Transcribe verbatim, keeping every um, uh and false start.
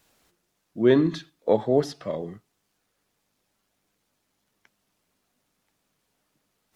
Wind or horsepower?